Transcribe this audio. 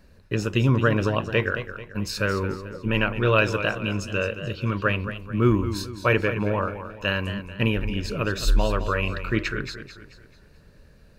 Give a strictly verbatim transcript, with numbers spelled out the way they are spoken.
is that the human brain is a lot bigger. And so you may not realize that that means that the human brain moves quite a bit more than any of these other smaller brained creatures.